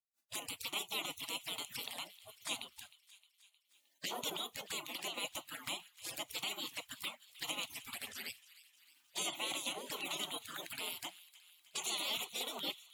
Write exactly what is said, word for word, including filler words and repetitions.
இந்த கிடைத்திட கிடைத்திட திங்களன் முக்கிய இந்த நோக்கத்தை மனதில் வைத்துக் கொண்டு இந்த திரை வைக்கப்பட்டு நிறைவேற்றப்படுகின்றன. இதில் வேறு எந்த மனித நோக்கமும் கிடையாது. இதில் யாருக்கேனும்